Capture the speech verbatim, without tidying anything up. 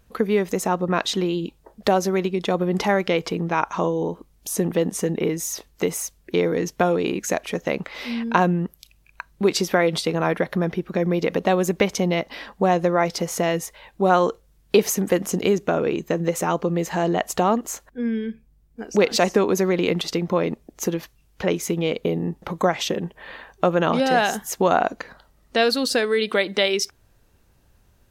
review of this album actually does a really good job of interrogating that whole Saint Vincent is this era's Bowie, et cetera thing, mm. um, which is very interesting, and I would recommend people go and read it. But there was a bit in it where the writer says, well, if Saint Vincent is Bowie, then this album is her Let's Dance, mm. which nice. I thought was a really interesting point, sort of placing it in progression of an artist's yeah. work. There was also a really great Dazed